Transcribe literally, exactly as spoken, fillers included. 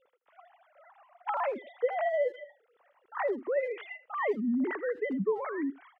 I said, I wish I'd never been born.